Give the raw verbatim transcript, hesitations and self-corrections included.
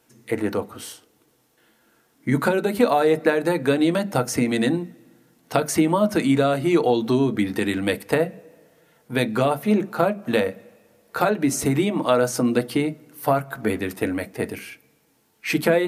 elli dokuz. Yukarıdaki ayetlerde ganimet taksiminin taksimat-ı ilahi olduğu bildirilmekte ve gafil kalple kalbi selim arasındaki fark belirtilmektedir. Şikayet